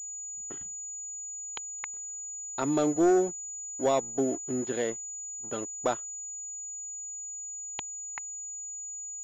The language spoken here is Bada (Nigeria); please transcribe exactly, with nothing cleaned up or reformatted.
Amangu wabu njre dan kpah.